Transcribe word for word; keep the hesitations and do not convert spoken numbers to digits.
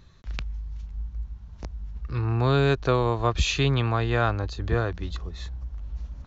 мы это вообще не моя на тебя обиделась